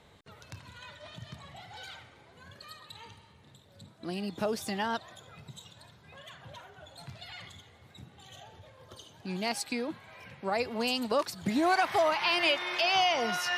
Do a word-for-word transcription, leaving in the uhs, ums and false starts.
Laney posting up. Ionescu, right wing, looks beautiful, and it is.